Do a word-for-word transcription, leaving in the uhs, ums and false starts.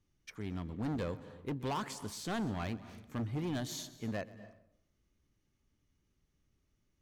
screen on the window, it blocks the sunlight from hitting us in that